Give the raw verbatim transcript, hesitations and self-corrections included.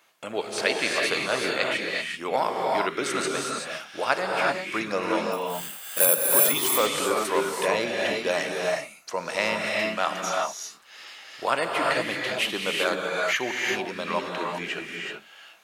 And what, safety? I said, no, you actually, you are. You're a businessman. Why don't you bring along, uh, because these folk live from day to day, from hand to mouth. Why don't you come and teach them about short, medium and long-term vision?